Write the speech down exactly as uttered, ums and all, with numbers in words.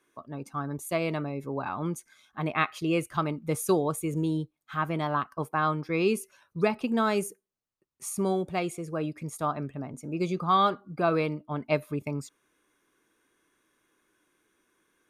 got no time. I'm saying I'm overwhelmed. And it actually is coming, the source is me having a lack of boundaries. Recognize small places where you can start implementing, because you can't go in on everything.